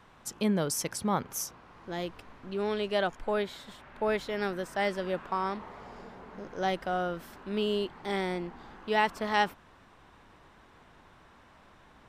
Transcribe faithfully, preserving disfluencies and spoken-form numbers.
in those six months. Like, you only get a por- portion of the size of your palm, like of meat, and you have to have